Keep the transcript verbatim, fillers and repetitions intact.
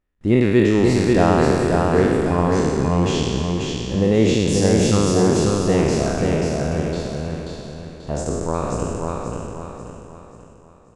The individuals die, die, great power of emotion, and the nation sends words of things, things, as the prophet.